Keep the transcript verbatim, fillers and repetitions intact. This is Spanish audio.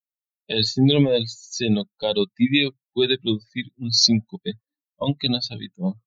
El síndrome del seno carotídeo puede producir un síncope, aunque no es habitual.